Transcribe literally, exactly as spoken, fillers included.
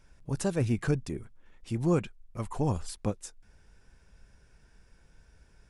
Whatever he could do, he would, of course, but...